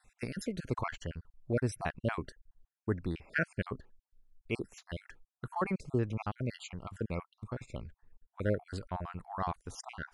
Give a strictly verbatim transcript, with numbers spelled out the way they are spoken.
The answer to the question, what is that note, would be half note, eighth note, according to the denomination of the note in question, whether it was on or off the staff.